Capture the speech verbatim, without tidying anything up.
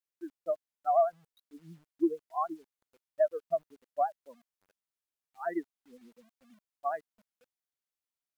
is something. Now I'm doing audio that never comes to the platform. I didn't see anything from my